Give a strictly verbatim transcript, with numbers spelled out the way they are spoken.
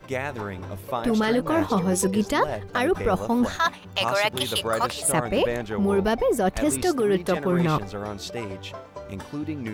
তোমালোকৰ সহযোগিতা আৰু প্ৰশংসা এগৰাকী শিক্ষক হিচাপে মোৰ বাবে যথেষ্ট গুৰুত্বপূৰ্ণ।